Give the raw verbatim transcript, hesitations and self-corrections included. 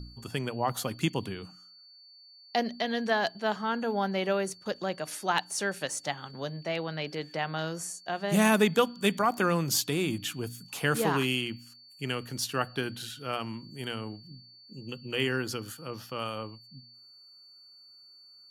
the thing that walks like people do. And and in the, the Honda one, they'd always put like a flat surface down, wouldn't they, when they did demos of it? Yeah, they built they brought their own stage with carefully, yeah. you know, constructed, um, you know, layers of of uh,